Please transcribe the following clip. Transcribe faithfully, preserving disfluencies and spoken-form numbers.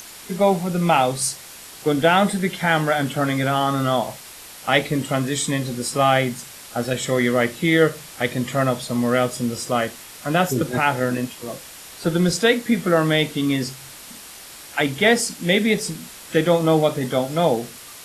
to go for the mouse, going down to the camera and turning it on and off. I can transition into the slides as I show you right here. I can turn up somewhere else in the slide, and that's the pattern interrupt. So the mistake people are making is, I guess maybe it's they don't know what they don't know,